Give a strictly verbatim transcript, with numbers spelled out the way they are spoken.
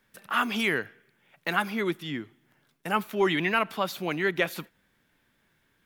I'm here, and I'm here with you, and I'm for you, and you're not a plus one, you're a guest of